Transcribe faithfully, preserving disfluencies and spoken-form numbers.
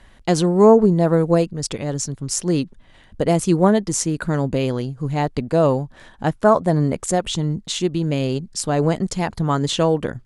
As a rule, we never wake Mister Edison from sleep, but as he wanted to see Colonel Bailey, who had to go, I felt that an exception should be made, so I went and tapped him on the shoulder.